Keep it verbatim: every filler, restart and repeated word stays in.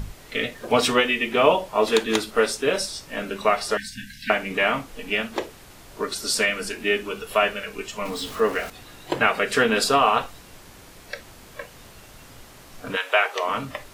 Okay, once you're ready to go, all you have to do is press this, and the clock starts timing down. Again, works the same as it did with the five minute which one was programmed. Now if I turn this off, and then back on,